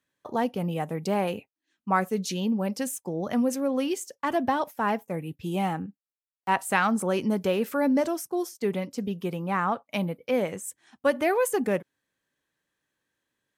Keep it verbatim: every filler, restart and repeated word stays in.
Like any other day, Martha Jean went to school and was released at about five thirty p.m. That sounds late in the day for a middle school student to be getting out, and it is, but there was a good